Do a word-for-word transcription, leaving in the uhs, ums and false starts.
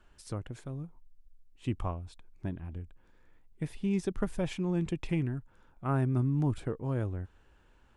sort of fellow?" She paused, then added, "If he's a professional entertainer, I'm a motor oiler."